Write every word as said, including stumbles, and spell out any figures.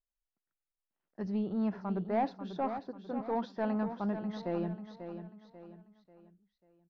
It wie ien fan de bêst besochte tentoanstellingen fan it museum.